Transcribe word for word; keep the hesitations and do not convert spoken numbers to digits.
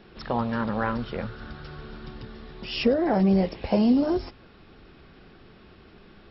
what's going on around you. Sure, I mean, it's painless.